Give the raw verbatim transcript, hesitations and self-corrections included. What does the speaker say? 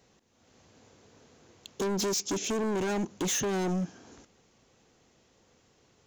индийский фильм рам и шиам